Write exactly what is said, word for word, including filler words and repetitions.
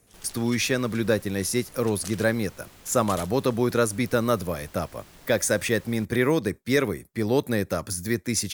Существующая наблюдательная сеть Росгидромета. Сама работа будет разбита на два этапа. Как сообщает Минприроды, первый, пилотный этап с две тысячи